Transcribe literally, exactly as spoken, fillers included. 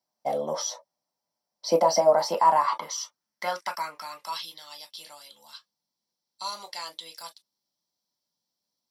Ellus. Sitä seurasi ärähdys, telttakankaan kahinaa ja kiroilua. Aamu kääntyi kat...